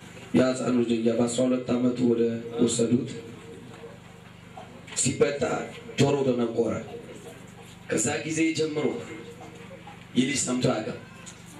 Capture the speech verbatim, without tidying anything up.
يا سألو جيا بسولة تامة ولا وسدود سيبتا جورو دنا قورا كساكي زي جمرو يلي سمتاعا